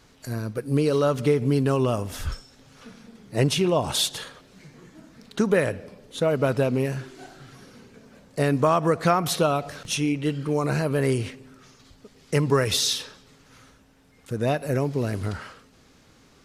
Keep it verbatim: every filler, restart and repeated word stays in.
Uh, but Mia Love gave me no love. And she lost. Too bad. Sorry about that, Mia. And Barbara Comstock, she didn't want to have any embrace. For that, I don't blame her.